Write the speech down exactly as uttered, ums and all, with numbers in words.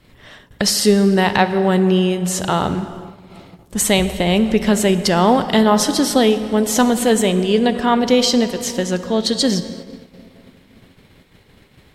assume that everyone needs um, the same thing, because they don't. And also just like when someone says they need an accommodation, if it's physical, to just